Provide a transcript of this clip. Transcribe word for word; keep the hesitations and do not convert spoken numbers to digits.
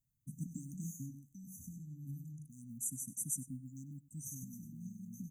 Ça, c'est vraiment tout